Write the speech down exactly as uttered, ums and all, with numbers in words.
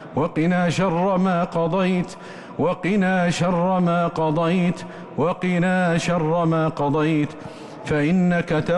وقنا شر ما قضيت وقنا شر ما قضيت وقنا شر ما قضيت فإنك